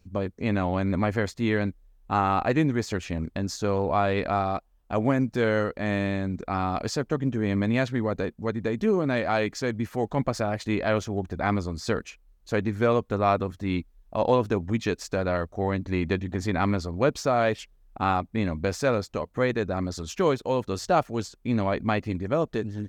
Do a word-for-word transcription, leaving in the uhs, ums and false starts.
but you know, in my first year, and uh, I didn't research him, and so I uh, I went there and uh, I started talking to him, and he asked me what I, what did I do, and I, I said before Compass, actually, I also worked at Amazon Search, so I developed a lot of the uh, all of the widgets that are currently that you can see in Amazon website, uh, you know, bestsellers, top rated, Amazon's Choice, all of those stuff was, you know, I, my team developed it. Mm-hmm.